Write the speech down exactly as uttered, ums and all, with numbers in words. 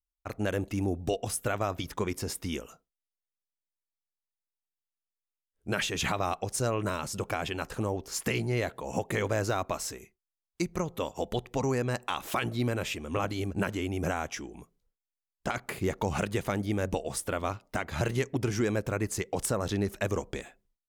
partnerem týmu Bo Ostrava Vítkovice Steel. Naše žhavá ocel nás dokáže nadchnout stejně jako hokejové zápasy. I proto ho podporujeme a fandíme našim mladým nadějným hráčům. Tak jako hrdě fandíme Bo Ostrava, tak hrdě udržujeme tradici ocelařiny v Evropě.